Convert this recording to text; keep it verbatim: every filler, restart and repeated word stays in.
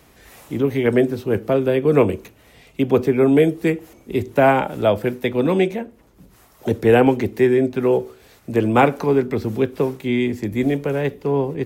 y lógicamente su espalda económica. Y posteriormente está la oferta económica. Esperamos que esté dentro del marco del presupuesto que se tiene para estos